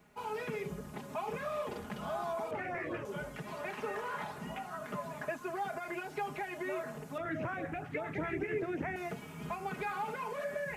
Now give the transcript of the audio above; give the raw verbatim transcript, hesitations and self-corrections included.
Oh, no! Oh, it's a wrap! It's a wrap, baby. Let's go, K B. Flurry's tight. Let's go, K B. Trying to get it to his head. Oh, my God. Oh, no. Wait a minute.